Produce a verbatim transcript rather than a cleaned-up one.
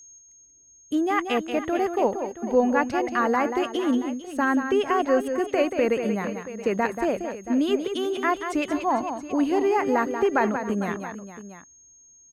ᱤᱧᱟᱹᱜ ᱮᱴᱠᱮᱴᱚᱬᱮ ᱠᱚ ᱵᱚᱸᱜᱟ ᱴᱷᱮᱱ ᱟᱞᱟᱭᱛᱮ ᱤᱧ ᱥᱟᱱᱛᱤ ᱟᱨ ᱨᱟᱹᱥᱠᱟᱹᱛᱮᱭ ᱯᱮᱨᱮᱡ ᱤᱧᱟ, ᱪᱮᱫᱟᱜ ᱥᱮ ᱱᱤᱛ ᱤᱧ ᱟᱨ ᱪᱮᱫ ᱦᱚᱸ ᱩᱭᱦᱟᱹᱨ ᱨᱮᱭᱟᱜ ᱞᱟᱹᱠᱛᱤ ᱵᱟᱹᱱᱩᱜ ᱛᱤᱧᱟ ᱾